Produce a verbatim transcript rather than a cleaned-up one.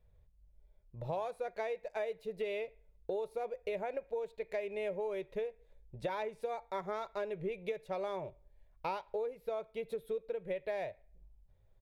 भऽ सकैत अछि जे ओसब एहन पोस्ट कयने होथि जाहिसँ अहाँ अनभिज्ञ छलहुँ आ ओहिसँ किछु सूत्र भेटय।